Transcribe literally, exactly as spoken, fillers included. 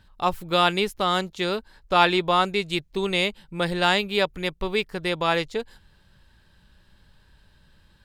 अफगानिस्तान च तालिबान दी जित्तु ने महिलाएं गी अपने भविक्ख दे बारे च